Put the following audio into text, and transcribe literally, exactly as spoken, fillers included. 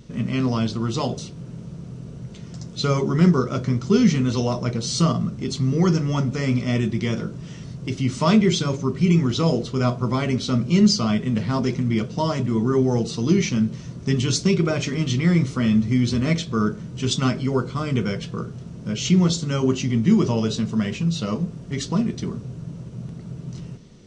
and analyze the results. So remember, a conclusion is a lot like a sum. It's more than one thing added together. If you find yourself repeating results without providing some insight into how they can be applied to a real-world solution, then just think about your engineering friend who's an expert, just not your kind of expert. Uh, she wants to know what you can do with all this information, so explain it to her.